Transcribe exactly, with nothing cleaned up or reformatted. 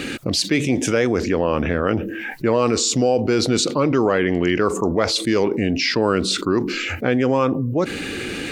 I'm speaking today with Ylan Heron. Ylan is small business underwriting leader for Westfield Insurance Group. And Ylan, what